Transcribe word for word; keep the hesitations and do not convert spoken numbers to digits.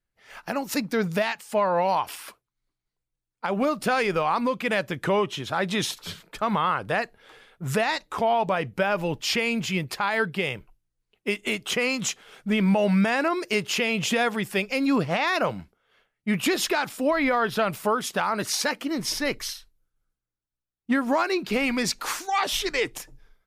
I don't think they're that far off. I will tell you, though, I'm looking at the coaches. I just, come on. That that call by Bevell changed the entire game. It, it changed the momentum. It changed everything. And you had them. You just got four yards on first down. It's second and six. Your running game is crushing it.